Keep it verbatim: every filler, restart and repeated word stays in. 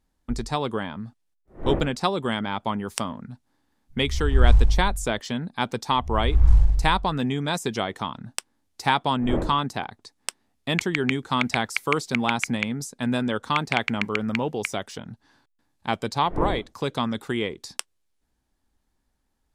To Telegram. Open a Telegram app on your phone. Make sure you're at the chat section at the top right. Tap on the new message icon. Tap on New Contact. Enter your new contact's first and last names and then their contact number in the mobile section. At the top right, click on the Create.